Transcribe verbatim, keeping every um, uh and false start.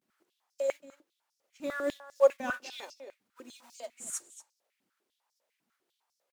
And Karen, what about you? What do you miss?